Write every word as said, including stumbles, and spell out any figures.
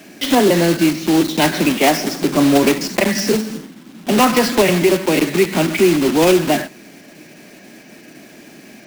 Traditional energy source, natural gas, has become more expensive, and not just for India, for every country in the world. That